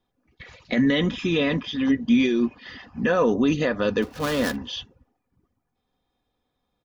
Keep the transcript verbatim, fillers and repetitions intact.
And then she answered you, "No, we have other plans."